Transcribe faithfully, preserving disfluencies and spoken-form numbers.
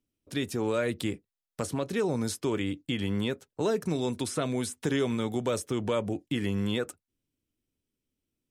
Третий лайки. Посмотрел он истории или нет? Лайкнул он ту самую стрёмную губастую бабу или нет?